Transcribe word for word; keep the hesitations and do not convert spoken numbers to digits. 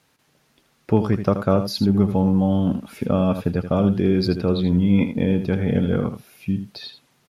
Pour Rita Katz, le gouvernement fédéral des États-Unis est derrière leur fuite.